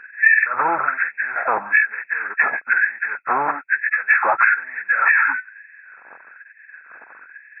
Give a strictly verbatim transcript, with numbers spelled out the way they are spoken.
Several hundred new homes were built, leading to a boom in the construction industry.